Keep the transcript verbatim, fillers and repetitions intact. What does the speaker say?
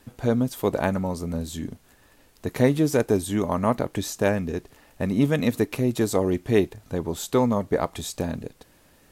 permits for the animals in the zoo. The cages at the zoo are not up to standard, and even if the cages are repaired, they will still not be up to standard.